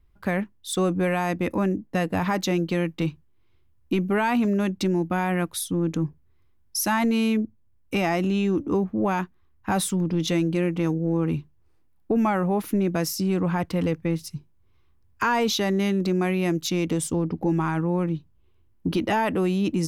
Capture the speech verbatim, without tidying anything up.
Abubakar sobiraaɓe on daga haa jangirde. Ibrahim noddi Mubarak suudu. Sani e Aliyu ɗo huwa haa suudu jangirde woore. Umar hofni Basiru haa telepeti. Aisha neldi Maryam ceede sodugo marori. Giɗaɗo yiɗi